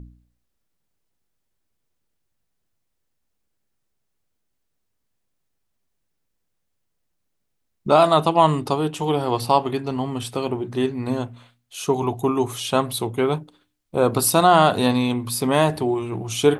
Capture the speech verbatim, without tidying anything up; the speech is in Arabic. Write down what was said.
لا انا طبعا طبيعه شغلي هيبقى صعب جدا ان هم يشتغلوا بالليل، ان هي الشغل كله في الشمس وكده. آه، بس انا يعني سمعت و- والشركه